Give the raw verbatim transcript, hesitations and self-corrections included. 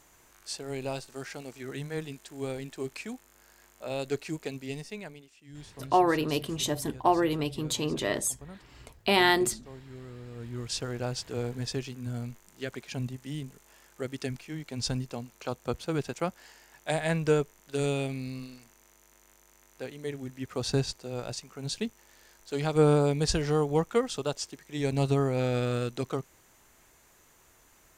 serialized version of your email into uh, into a queue. Uh, the queue can be anything. I mean, if you use for instance, already making shifts and already making changes, and store your, uh, your serialized uh, message in um, the application D B in RabbitMQ. You can send it on Cloud PubSub, et cetera. And the the, um, the email will be processed uh, asynchronously. So you have a messenger worker. So that's typically another uh, Docker